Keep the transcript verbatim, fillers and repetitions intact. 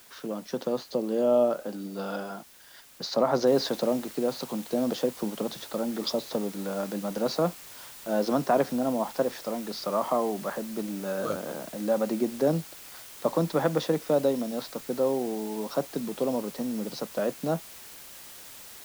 في الأنشطة يا اسطى اللي هي ال- الصراحة زي الشطرنج كده يا اسطى، كنت دايما بشارك في بطولات الشطرنج الخاصة بال- بالمدرسة. آه، زي ما انت عارف ان انا محترف شطرنج الصراحة، وبحب ال- اللعبة دي جدا. فكنت بحب اشارك فيها دايما يا اسطى كده، وخدت البطولة مرتين من المدرسة بتاعتنا.